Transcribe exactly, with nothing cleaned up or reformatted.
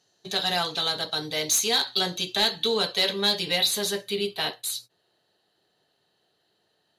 integral de la dependència, l'entitat duu a terme diverses activitats.